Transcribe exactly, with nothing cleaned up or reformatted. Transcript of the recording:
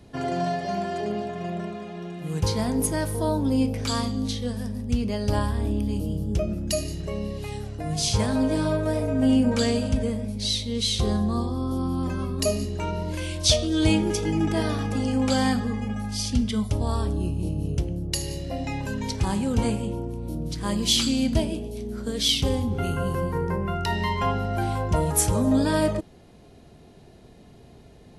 我站在风里看着你的来临，我想要问你为的是什么，请聆听大地万物心中话语，茶有泪，茶有喜悲和生命，你从来不